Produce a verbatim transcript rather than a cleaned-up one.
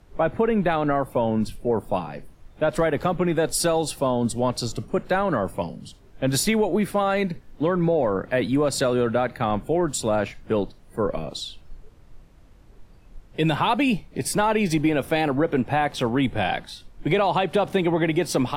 by putting down our phones for five. That's right, a company that sells phones wants us to put down our phones. And to see what we find, learn more at uscellular.com forward slash built for us. In the hobby, it's not easy being a fan of ripping packs or repacks. We get all hyped up thinking we're going to get some